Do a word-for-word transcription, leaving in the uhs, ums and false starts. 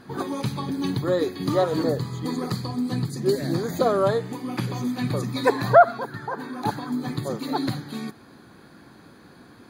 Ray, you gotta admit, she's, yeah. Does this sound right? This is perfect. Perfect.